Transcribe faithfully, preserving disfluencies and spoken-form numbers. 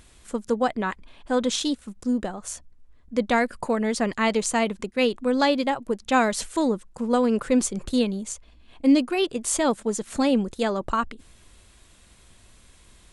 of the whatnot held a sheaf of bluebells. The dark corners on either side of the grate were lighted up with jars full of glowing crimson peonies, and the grate itself was aflame with yellow poppy.